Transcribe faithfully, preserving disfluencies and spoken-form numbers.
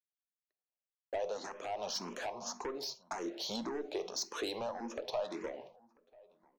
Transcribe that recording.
Bei der japanischen Kampfkunst Aikido geht es primär um Verteidigung.